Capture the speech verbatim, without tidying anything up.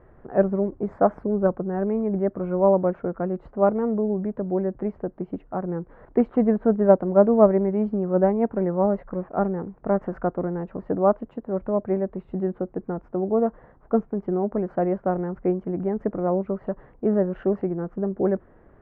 Эрзрум из Сассун, Западной Армении, где проживало большое количество армян, было убито более трёхсот тысяч армян. В тысяча девятьсот девятом году во время резни в Адане проливалась кровь армян. Процесс, который начался двадцать четвёртого апреля тысяча девятьсот пятнадцатого года в Константинополе с ареста армянской интеллигенции, продолжился и завершился геноцидом Поля